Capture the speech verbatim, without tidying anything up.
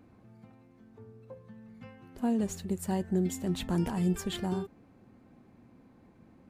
Toll, dass du dir Zeit nimmst, entspannt einzuschlafen.